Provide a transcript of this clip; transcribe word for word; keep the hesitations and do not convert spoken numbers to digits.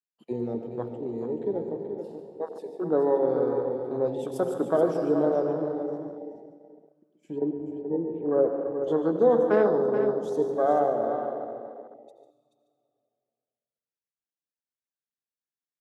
Il y en a un peu partout, mais ok, d'accord, ok, d'accord. Ouais, c'est cool d'avoir euh, ton avis sur ça, parce que pareil, je suis jamais allé à Londres. Je suis jamais, je suis jamais- ouais, ouais. J'aimerais bien faire, euh, je sais pas.